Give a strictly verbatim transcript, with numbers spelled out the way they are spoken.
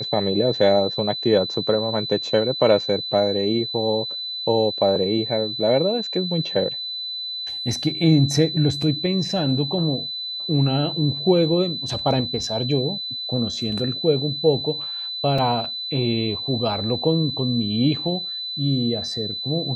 familia, o sea, es una actividad supremamente chévere para ser padre-hijo o padre-hija. La verdad es que es muy chévere. Es que en se- lo estoy pensando como una, un juego de, o sea, para empezar yo, conociendo el juego un poco, para eh, jugarlo con, con mi hijo y hacer como